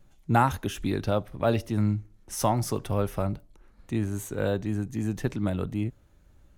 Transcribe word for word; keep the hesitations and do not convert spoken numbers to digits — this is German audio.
nachgespielt habe, weil ich den Song so toll fand. Dieses, äh, diese, diese Titelmelodie.